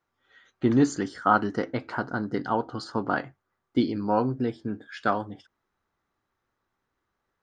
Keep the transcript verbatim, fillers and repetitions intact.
Genüsslich radelte Eckhart an den Autos vorbei, die im morgendlichen Stau nicht